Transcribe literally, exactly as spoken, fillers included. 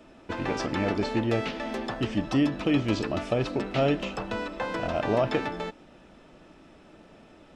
If you got something out of this video. If you did, please visit my Facebook page, uh, like it,